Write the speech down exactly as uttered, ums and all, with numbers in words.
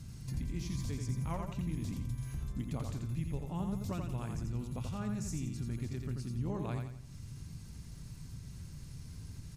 to the issues facing our community. We talk to the people on the front lines and those behind the scenes who make a difference in your life